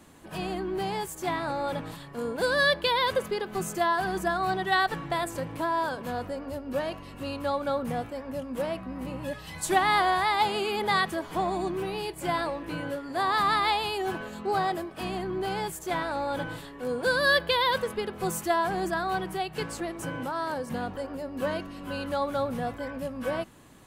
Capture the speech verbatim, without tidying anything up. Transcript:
In this town, look at these beautiful stars. I wanna drive a faster car. Nothing can break me, no, no, nothing can break me. Try not to hold me down. Feel alive when I'm in this town. Look at these beautiful stars. I wanna take a trip to Mars. Nothing can break me, no, no, nothing can break me.